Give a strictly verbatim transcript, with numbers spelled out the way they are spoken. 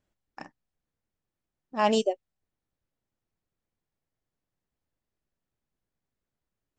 عنيدة.